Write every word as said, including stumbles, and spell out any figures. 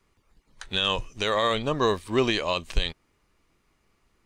Now, there are a number of really odd things